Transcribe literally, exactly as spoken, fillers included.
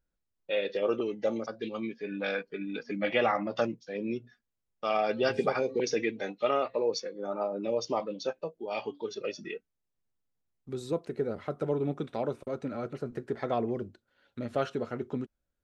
آه، تعرضه قدام حد مهم في ال- في ال- في المجال عامه، فاهمني؟ فدي هتبقى حاجه بالظبط. كويسه جدا. فانا خلاص يعني انا ناوي اسمع بنصيحتك وهاخد كورس الاي سي دي. بالظبط كده. حتى برضو ممكن تتعرض في وقت من الاوقات مثلا تكتب حاجه على الوورد، ما ينفعش تبقى خريج كمبيوتر